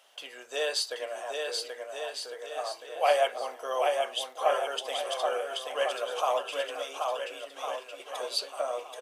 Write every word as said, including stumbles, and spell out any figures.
to do this, they're going to have this, they're going to this, they're going to um, this. Well, I had one girl, I had one part of her thing was to read an apology to me because